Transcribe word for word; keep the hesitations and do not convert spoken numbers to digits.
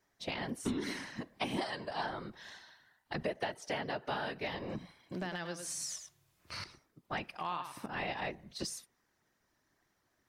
chance. And um, I bit that stand-up bug, and then I was like off. I, I just